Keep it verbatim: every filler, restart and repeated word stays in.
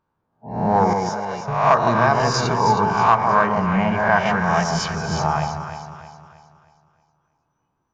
Our labs took over the copyright and manufacturing license for the design.